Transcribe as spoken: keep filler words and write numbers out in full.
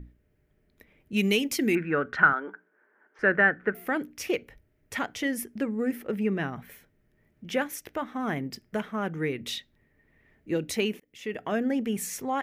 You need to move your tongue so that the front tip touches the roof of your mouth, just behind the hard ridge. Your teeth should only be slightly